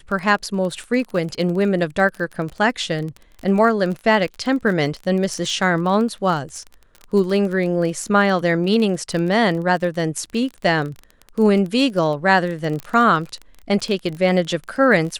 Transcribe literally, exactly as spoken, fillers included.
perhaps most frequent in women of darker complexion and more lymphatic temperament than Missus Charmant's was, who lingeringly smile their meanings to men rather than speak them, who inveigle rather than prompt, and take advantage of currents